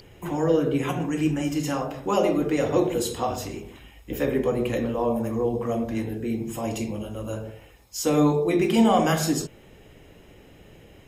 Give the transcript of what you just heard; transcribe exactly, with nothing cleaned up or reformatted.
quarrel and you hadn't really made it up, well, it would be a hopeless party if everybody came along and they were all grumpy and had been fighting one another. So we begin our masses